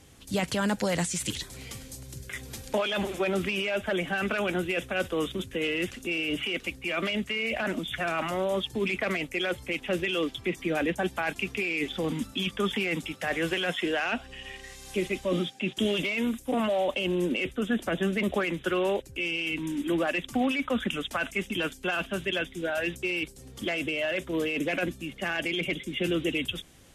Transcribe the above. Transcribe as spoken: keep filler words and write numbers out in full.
y a qué van a poder asistir. Hola, muy buenos días, Alejandra, buenos días para todos ustedes. Eh, sí, efectivamente anunciamos públicamente las fechas de los festivales al parque, que son hitos identitarios de la ciudad, que se constituyen como en estos espacios de encuentro en lugares públicos, en los parques y las plazas de las ciudades, de la idea de poder garantizar el ejercicio de los derechos